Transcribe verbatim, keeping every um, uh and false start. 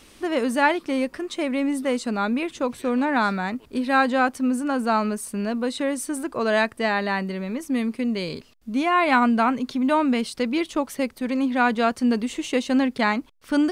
ve özellikle yakın çevremizde yaşanan birçok soruna rağmen ihracatımızın azalmasını başarısızlık olarak değerlendirmemiz mümkün değil. Diğer yandan iki bin on beşte birçok sektörün ihracatında düşüş yaşanırken fındık